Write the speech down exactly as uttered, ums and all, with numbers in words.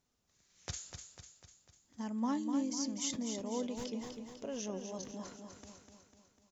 нормальные смешные ролики про животных